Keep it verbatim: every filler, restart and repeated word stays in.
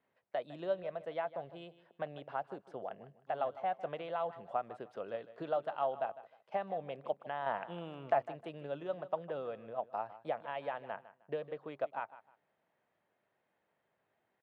แต่อีเรื่องนี้มันจะยากตรงที่มันมีพาร์ทสืบสวนแต่เราแทบจะไม่ได้เล่าถึงความเป็นสืบสวนเลยคือเราจะเอาแบบแค่โมเมนต์กบหน้าแต่จริงๆเนื้อเรื่องมันต้องเดินนึกออกปะอย่างอายันน่ะเดินไปคุยกับอัก